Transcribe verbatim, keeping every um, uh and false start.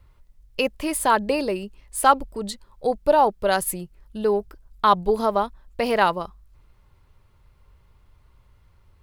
ਇੱਥੇ ਸਾਡੇ ਲਈ ਸਭ ਕੁੱਝ ਓਪਰਾ-ਓਪਰਾ ਸੀ, ਲੋਕ, ਆਬੋ-ਹਵਾ, ਪਹਿਰਾਵਾ.